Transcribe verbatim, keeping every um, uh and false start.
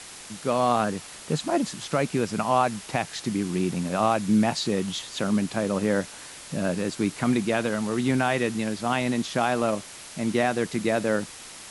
God. This might strike you as an odd text to be reading, an odd message, sermon title here, uh, as we come together and we're united, you know, Zion and Shiloh, and gather together